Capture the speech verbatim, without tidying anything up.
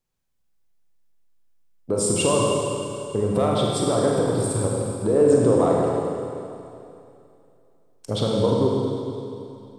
بس بشرط، ما ينفعش تسيب عجلتك وتستخبى، لازم تبقى معاك، عشان برضو